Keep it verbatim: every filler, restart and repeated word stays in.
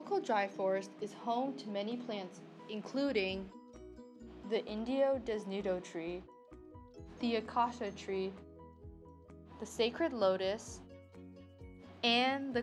Tropical dry forest is home to many plants, including the Indio desnudo tree, the acacia tree, the sacred lotus, and the